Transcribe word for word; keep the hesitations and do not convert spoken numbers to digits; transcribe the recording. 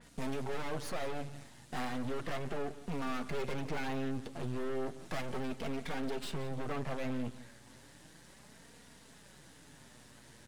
When you go outside and you're trying to uh, create any client, you're trying to make any transaction, you don't have any